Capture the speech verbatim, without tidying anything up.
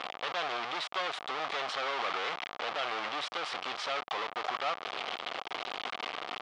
এটা নিৰ্দিষ্ট স্তন কেঞ্চাৰৰ বাবে এটা নিৰ্দিষ্ট চিকিৎসাৰ ফলপ্ৰসূতা